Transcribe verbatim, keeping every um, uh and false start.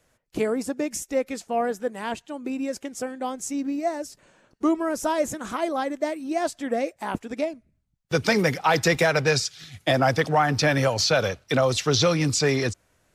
carries a big stick as far as the national media is concerned on C B S. Boomer Esiason highlighted that yesterday after the game. The thing that I take out of this, and I think Ryan Tannehill said it, you know, it's resiliency. It's